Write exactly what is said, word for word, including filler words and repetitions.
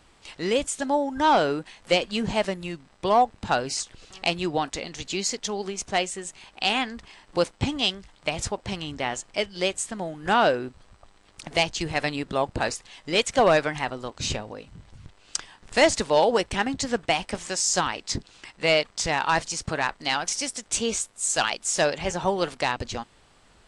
lets them all know that you have a new blog post and you want to introduce it to all these places. And with pinging, that's what pinging does. It lets them all know that you have a new blog post. Let's go over and have a look, shall we? First of all, we're coming to the back of the site that uh, I've just put up now. It's just a test site, so it has a whole lot of garbage on.